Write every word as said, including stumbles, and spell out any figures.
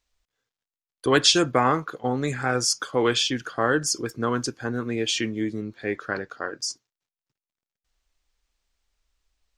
Deutsche Bank only has co-issued cards, with no independently issued UnionPay credit cards.